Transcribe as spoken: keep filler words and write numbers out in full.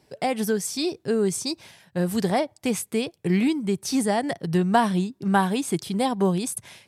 elles aussi, eux aussi, euh, voudraient tester l'une des tisanes de Marie. Marie, c'est une herboriste